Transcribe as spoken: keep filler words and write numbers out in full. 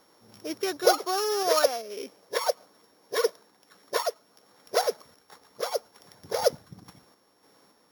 It's a good boy.